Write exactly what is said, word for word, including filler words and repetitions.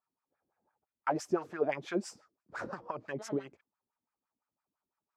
I still feel anxious about next week.